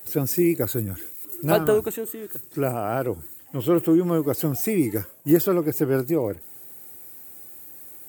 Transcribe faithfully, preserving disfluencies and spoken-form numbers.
Educación cívica, señor. Nada ¿Falta más. Educación cívica? Claro. Nosotros tuvimos educación cívica y eso es lo que se perdió ahora.